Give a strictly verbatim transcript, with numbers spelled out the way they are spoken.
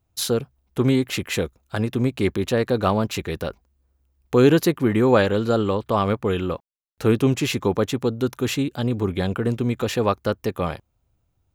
Sir, तुमी एक शिक्षक आनी तुमी केपेंच्या एका गांवांत शिकयतात. पयरच एक व्हिडियो व्हायरल जाल्लो तो हांवें पळयल्लो. थंय तुमची शिकोवपाची पद्दत कशी आनी भुरग्यांकडेन तुमी कशे वागतात तें कळ्ळें.